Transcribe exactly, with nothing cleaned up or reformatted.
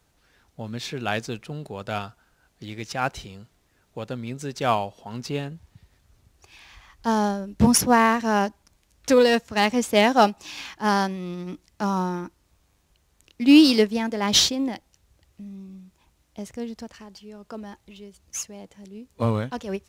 我们是来自中国的一个家庭，我的名字叫黄坚。Euh, bonsoir euh, tous les frères et sœurs. Euh, euh, lui, il vient de la Chine. Est-ce que je dois traduire comme je souhaite lui? Ouais, ouais. Ok, oui.